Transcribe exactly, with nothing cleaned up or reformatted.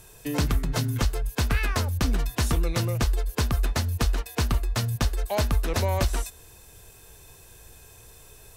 Optimus.